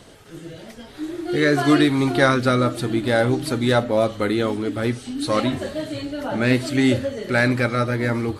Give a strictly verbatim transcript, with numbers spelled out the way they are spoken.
Guys good evening, क्या हाल चाल आप सभी के। आई होप सभी आप बहुत बढ़िया होंगे। भाई सॉरी, मैं एक्चुअली प्लान कर रहा था कि हम लोग